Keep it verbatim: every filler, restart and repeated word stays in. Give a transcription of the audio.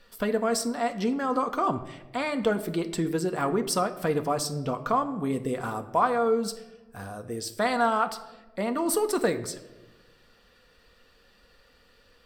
fadeofison at gmail dot com. And don't forget to visit our website, fadeofison dot com, where there are bios, uh, there's fan art, and all sorts of things.